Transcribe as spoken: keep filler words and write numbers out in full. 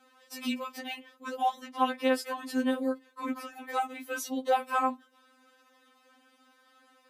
To keep up to date with all the podcasts going to the network, go to cleveland comedy festival dot com.